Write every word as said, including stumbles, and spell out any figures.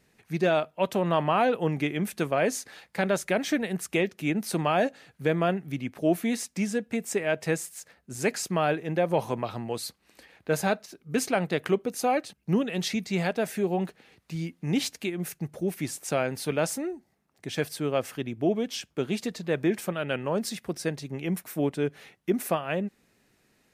Wie der Otto-Normal-Ungeimpfte weiß, kann das ganz schön ins Geld gehen, zumal, wenn man, wie die Profis, diese P C R-Tests sechsmal in der Woche machen muss. Das hat bislang der Club bezahlt. Nun entschied die Hertha-Führung, die nicht geimpften Profis zahlen zu lassen. Geschäftsführer Freddy Bobic berichtete der Bild von einer neunzig-prozentigen Impfquote im Verein.